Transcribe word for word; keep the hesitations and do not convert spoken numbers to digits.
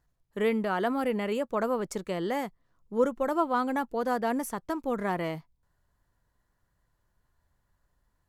ரெண்டு அலமாரி நெறைய புடவ வச்சிருக்கேல்ல, ஒரு புடவ வாங்குனா போதாதான்னு சத்தம் போடுறாரே.